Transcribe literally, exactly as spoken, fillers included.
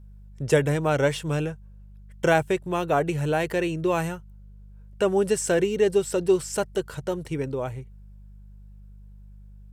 जॾहिं मां रश महिल ट्रैफ़िक मां गाॾी हलाए करे ईंदो आहियां, त मुंहिंजे सरीर जो सॼो सतु ख़तमु थी वेंदो आहे।